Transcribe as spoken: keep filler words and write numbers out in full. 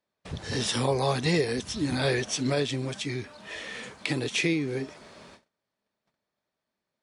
It's the whole idea. It's, you know, it's amazing what you can achieve.